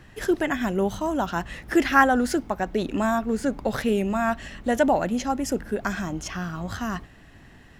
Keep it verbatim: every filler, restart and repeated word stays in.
คือเป็นอาหารโลคอลเหรอคะคือทานแล้วรู้สึกปกติมากรู้สึกโอเคมากแล้วจะบอกว่าที่ชอบที่สุดคืออาหารเช้าค่ะ